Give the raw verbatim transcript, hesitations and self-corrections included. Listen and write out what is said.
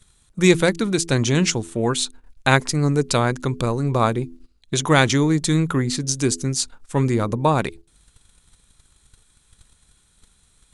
The effect of this tangential force, acting on the tide compelling body, is gradually to increase its distance from the other body.